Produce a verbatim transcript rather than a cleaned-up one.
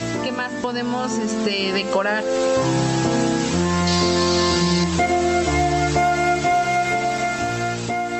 ¿Qué más podemos este, decorar?